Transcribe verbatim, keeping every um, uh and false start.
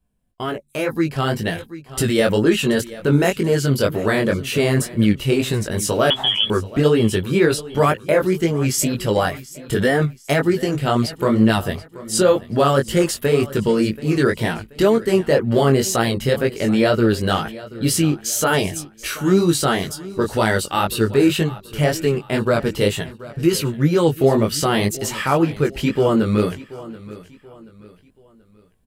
on every continent. To the evolutionist, the mechanisms of random chance, mutations, and selection for billions of years brought everything we see to life. To them, everything comes from nothing. So, while it takes faith to believe either account, don't think that one is scientific and the other is not. You see, science, true science, requires observation, testing, and repetition. This real form of science is how we put people on the moon.